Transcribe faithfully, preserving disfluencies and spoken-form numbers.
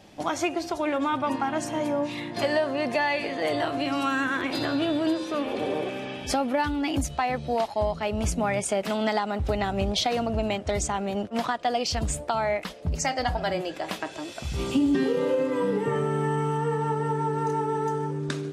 O kasi gusto ko lumabang para sa'yo. I love you guys. I love you, Ma. I love you, bunso. Sobrang na-inspire po ako kay Miss Morissette nung nalaman po namin siya yung magme-mentor sa amin. Mukha talaga siyang star. Excited ako marinig ka, katang to.